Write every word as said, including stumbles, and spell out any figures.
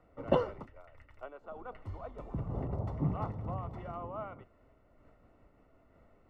أنا سأنفذ أي مهمة. أحظى بأوامر.